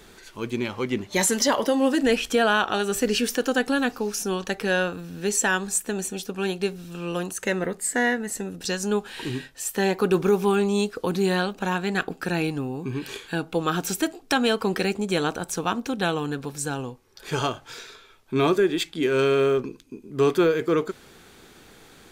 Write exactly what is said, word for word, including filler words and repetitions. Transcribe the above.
Hodiny a hodiny. Já jsem třeba o tom mluvit nechtěla, ale zase, když už jste to takhle nakousnul, tak vy sám jste, myslím, že to bylo někdy v loňském roce, myslím v březnu, uh-huh. jste jako dobrovolník odjel právě na Ukrajinu uh-huh. pomáhat. Co jste tam jel konkrétně dělat a co vám to dalo nebo vzalo? Ja, no to je těžký. Bylo to jako rok